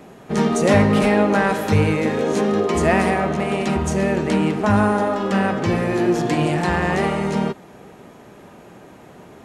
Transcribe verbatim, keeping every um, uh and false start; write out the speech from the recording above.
To kill my fears, to help me to leave all my blues behind.